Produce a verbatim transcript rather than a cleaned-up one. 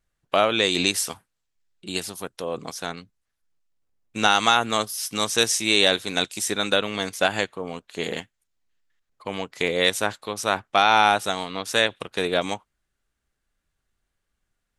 culpable y listo. Y eso fue todo, ¿no? O sea, nada más, no, no sé si al final quisieran dar un mensaje como que, como que esas cosas pasan o no sé, porque digamos,